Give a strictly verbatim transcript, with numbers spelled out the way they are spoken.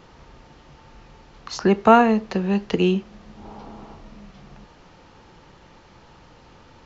слепая тв три